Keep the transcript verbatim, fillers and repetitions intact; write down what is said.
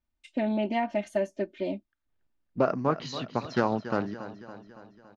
Tu peux m'aider à faire ça, s'il te plaît? Bah, moi qui suis parti à Antalya,